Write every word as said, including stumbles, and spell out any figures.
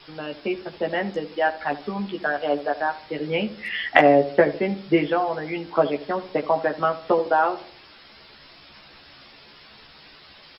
Il m'a écrit cette semaine de Ziad Khaltoum, qui est un réalisateur syrien. Euh, c'est un film qui, déjà, on a eu une projection qui était complètement sold out.